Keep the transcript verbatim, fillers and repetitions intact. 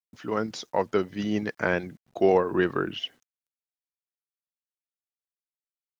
influence of the Veen and Gore rivers.